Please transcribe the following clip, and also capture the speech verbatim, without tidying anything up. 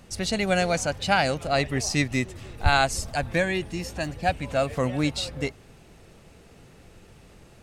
Especially when I was a child, I perceived it as a very distant capital for which the